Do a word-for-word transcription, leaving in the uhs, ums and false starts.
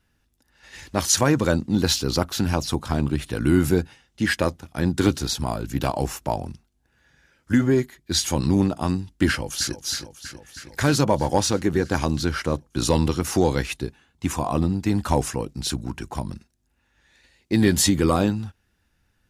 Nach zwei Bränden lässt der Sachsenherzog Heinrich der Löwe die Stadt ein drittes Mal wieder aufbauen. Lübeck ist von nun an Bischofssitz. Kaiser Barbarossa gewährt der Hansestadt besondere Vorrechte, die vor allem den Kaufleuten zugutekommen. In den Ziegeleien